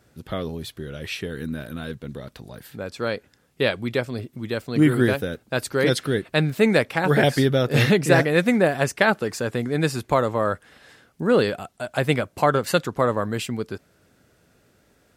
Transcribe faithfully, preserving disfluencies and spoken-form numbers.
the power of the Holy Spirit. I share in that, and I have been brought to life. That's right. Yeah, we definitely we definitely agree, we agree with, that. with that. That's great. That's great. And the thing that Catholics... We're happy about that. Exactly. Yeah. And the thing that as Catholics, I think, and this is part of our, really, I think a part of, central part of our mission with the